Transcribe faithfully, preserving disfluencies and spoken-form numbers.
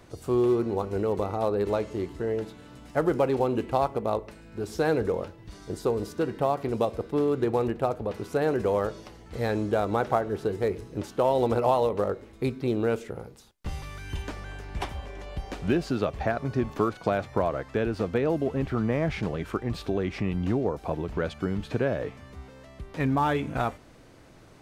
the food and wanting to know about how they liked the experience. Everybody wanted to talk about the Sanador. And so instead of talking about the food, they wanted to talk about the Sanador. And uh, my partner said, hey, install them at all of our eighteen restaurants. This is a patented first-class product that is available internationally for installation in your public restrooms today. In my uh,